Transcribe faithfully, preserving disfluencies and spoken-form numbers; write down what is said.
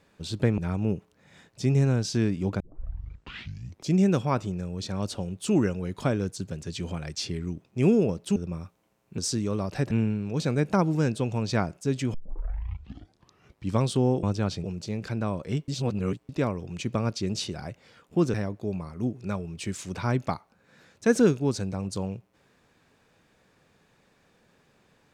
我是贝米阿木，今天呢是有感。今天的话题呢，我想要从助人为快乐之本这句话来切入。你问我助人吗？是有老太太。嗯，我想在大部分的状况下，这句话，比方说我们今天看到，哎，牛掉了，我们去帮他捡起来，或者他要过马路，那我们去扶他一把。在这个过程当中，